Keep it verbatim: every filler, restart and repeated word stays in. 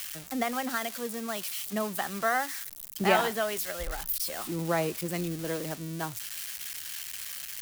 And then when Hanukkah was in, like, November, that yeah. was always really rough, too. Right, because then you literally have nothing.